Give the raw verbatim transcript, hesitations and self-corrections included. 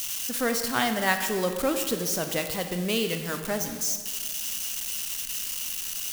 The first time an actual approach to the subject had been made in her presence.